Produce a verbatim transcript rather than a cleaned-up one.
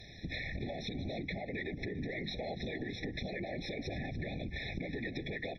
Lawson's non-carbonated fruit drinks, all flavors for twenty-nine cents a half gallon. Don't forget to pick up